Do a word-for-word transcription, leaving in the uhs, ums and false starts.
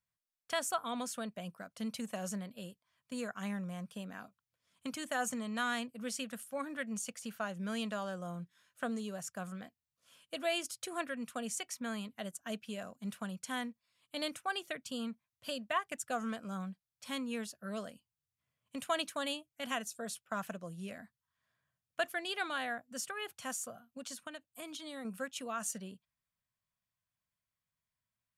Tesla almost went bankrupt in two thousand eight, the year Iron Man came out. In two thousand nine, it received a four hundred sixty-five million dollars loan from the U S government. It raised two hundred twenty-six million dollars at its I P O in twenty ten, and in twenty thirteen paid back its government loan ten years early. In twenty twenty, it had its first profitable year. But for Niedermeyer, the story of Tesla, which is one of engineering virtuosity,